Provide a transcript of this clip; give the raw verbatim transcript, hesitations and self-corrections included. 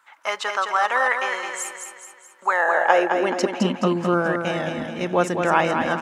Edge of the letter is where I went to paint over and it wasn't dry enough.